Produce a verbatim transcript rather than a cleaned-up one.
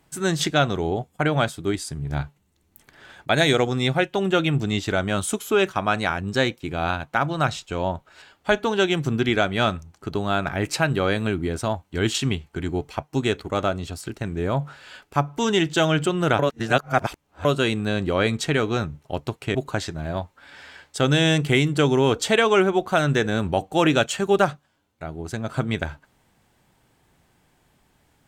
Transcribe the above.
쓰는 시간으로 활용할 수도 있습니다. 만약 여러분이 활동적인 분이시라면 숙소에 가만히 앉아있기가 따분하시죠. 활동적인 분들이라면 그동안 알찬 여행을 위해서 열심히 그리고 바쁘게 돌아다니셨을 텐데요. 바쁜 일정을 쫓느라 떨어져 있는 여행 체력은 어떻게 회복하시나요? 저는 개인적으로 체력을 회복하는 데는 먹거리가 최고다 라고 생각합니다.